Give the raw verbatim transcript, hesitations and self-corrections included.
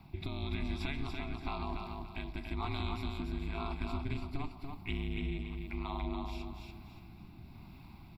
dieciséis nos han dejado el testimonio de su fidelidad a Jesucristo y nos